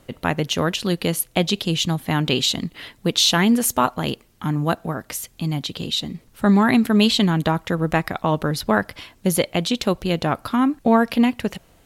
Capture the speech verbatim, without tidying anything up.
by the George Lucas Educational Foundation, which shines a spotlight on what works in education. For more information on Doctor Rebecca Alber's work, visit edutopia dot com or connect with